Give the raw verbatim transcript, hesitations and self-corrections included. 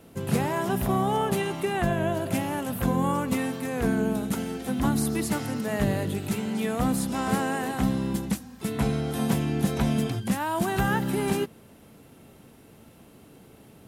California girl, California girl, there must be something magic in your smile. Now when I came